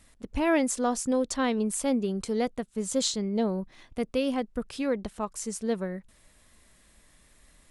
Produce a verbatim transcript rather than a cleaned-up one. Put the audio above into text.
The parents lost no time in sending to let the physician know that they had procured the fox's liver.